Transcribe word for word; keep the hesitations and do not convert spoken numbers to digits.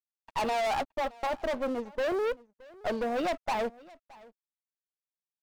انا اكتر فتره بالنسبه لي اللي هي بتاعت